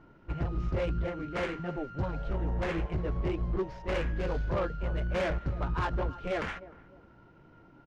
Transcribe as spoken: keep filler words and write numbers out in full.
And we stay regulated, number one killing ready in the big blue state. Ghetto bird in the air, but I don't care.